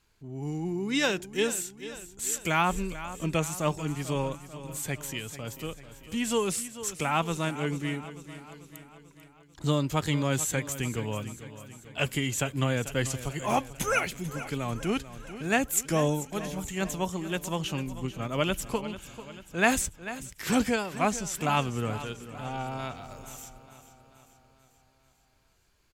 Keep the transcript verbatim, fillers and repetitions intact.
weird ist, Sklaven, und dass es auch irgendwie so sexy ist, weißt du? Wieso ist Sklave sein irgendwie so ein fucking neues Sex-Ding geworden? Okay, ich sag neu, jetzt wäre ich so fucking, oh, bro, ich bin gut gelaunt, dude. Let's go. Und ich mach die ganze Woche, letzte Woche schon gut gelaunt. Aber let's gucken, let's gucken, was Sklave bedeutet. Uh,